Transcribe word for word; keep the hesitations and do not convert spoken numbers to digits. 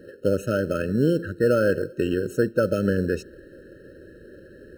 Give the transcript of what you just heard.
栽培にかけられるっていう、そういった場面でした。